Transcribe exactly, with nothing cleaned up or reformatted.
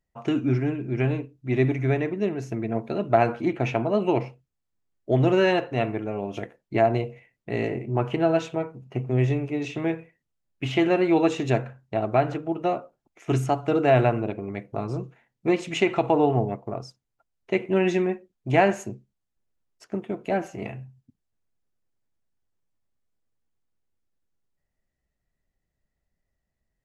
yaptığı ürünün ürüne birebir güvenebilir misin bir noktada? Belki ilk aşamada zor. Onları da denetleyen birileri olacak. Yani e, makinelaşmak, teknolojinin gelişimi bir şeylere yol açacak. Yani bence burada fırsatları değerlendirebilmek lazım ve hiçbir şey kapalı olmamak lazım. Teknoloji mi? Gelsin. Sıkıntı yok, gelsin yani.